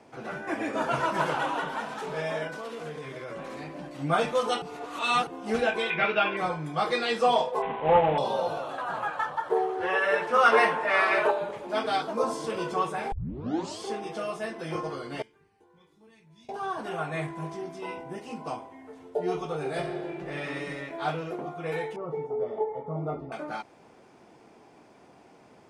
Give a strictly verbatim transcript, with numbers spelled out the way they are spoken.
えー、そういうの見てみてくださいね。舞妓座、あー、言うだけ楽団には負けないぞ。おー。えー、今日はね、えー、なんかムッシュに挑戦ムッシュに挑戦ということでね、これギターではね、太刀打ちできんということでね、えー、あるウクレレ教室で友達になった